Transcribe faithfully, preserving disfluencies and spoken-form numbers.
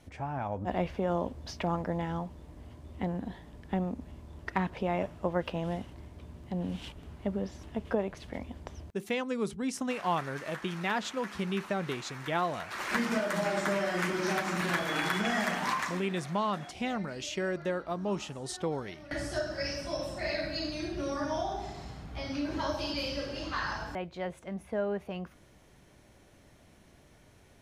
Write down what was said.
child. But I feel stronger now, and I'm happy I overcame it, and it was a good experience. The family was recently honored at the National Kidney Foundation Gala. Melina's mom, Tamra, shared their emotional story. We're so grateful for every new normal and new healthy day that we have. I just am so thankful